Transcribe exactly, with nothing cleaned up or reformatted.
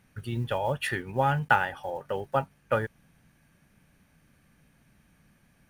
唔見咗荃灣大河道北對